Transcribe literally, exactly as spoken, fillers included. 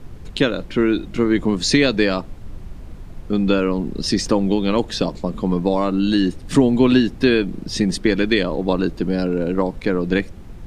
Tror du tror vi kommer få se det under de sista omgångarna också, att man kommer vara lite, frångå lite sin spelidé och vara lite mer rakare och direkt